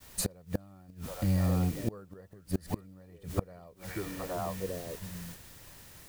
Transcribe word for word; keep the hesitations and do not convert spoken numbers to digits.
that I've done, and Word Records is getting ready to put out, put out